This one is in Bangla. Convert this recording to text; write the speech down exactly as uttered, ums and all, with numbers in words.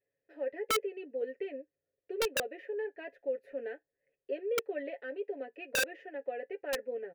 হঠাৎই তিনি বলতেন, তুমি গবেষণার কাজ করছো না, এমনি করলে আমি তোমাকে গবেষণা করাতে পারবো না।